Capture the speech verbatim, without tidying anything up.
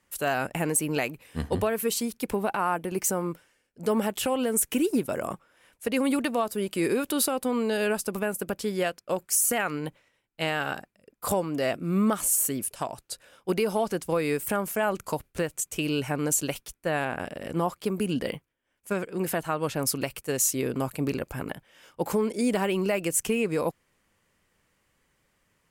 ofta hennes inlägg. Mm-hmm. Och bara för att kika på vad är det liksom de här trollen skriver då. För det hon gjorde var att hon gick ju ut och sa att hon röstade på Vänsterpartiet och sen eh, kom det massivt hat. Och det hatet var ju framförallt kopplat till hennes läckta nakenbilder. För ungefär ett halvår sedan så läcktes ju nakenbilder på henne. Och hon i det här inlägget skrev ju